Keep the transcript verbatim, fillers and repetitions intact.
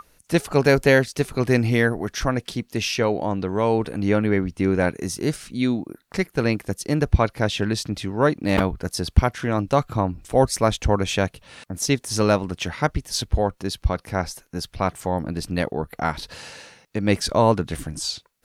It's difficult out there. It's difficult in here. We're trying to keep this show on the road. And the only way we do that is if you click the link that's in the podcast you're listening to right now that says patreon.com forward slash Tortoise Shack and see if there's a level that you're happy to support this podcast, this platform and this network at. It makes all the difference.